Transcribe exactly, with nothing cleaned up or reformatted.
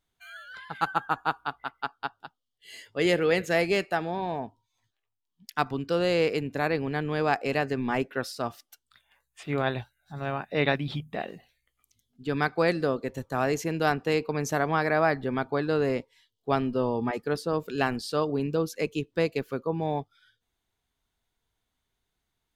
Oye, Rubén, ¿sabes qué? Estamos a punto de entrar en una nueva era de Microsoft. Sí, vale, la nueva era digital. Yo me acuerdo que te estaba diciendo antes de que comenzáramos a grabar, yo me acuerdo de cuando Microsoft lanzó Windows X P, que fue como